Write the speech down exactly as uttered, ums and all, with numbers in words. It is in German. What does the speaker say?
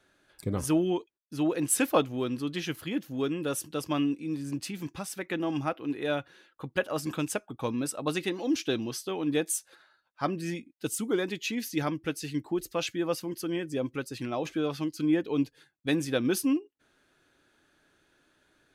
genau. so, so entziffert wurden, so dechiffriert wurden, dass, dass man ihm diesen tiefen Pass weggenommen hat und er komplett aus dem Konzept gekommen ist, aber sich eben umstellen musste. Und jetzt haben die dazugelernt, die Chiefs, sie haben plötzlich ein Kurzpassspiel, was funktioniert, sie haben plötzlich ein Laufspiel, was funktioniert, und wenn sie da müssen,